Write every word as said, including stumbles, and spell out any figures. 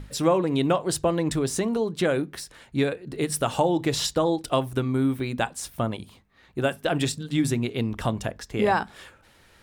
It's rolling. You're not responding to a single jokes. You're, it's the whole gestalt of the movie that's funny. That, I'm just using it in context here. Yeah.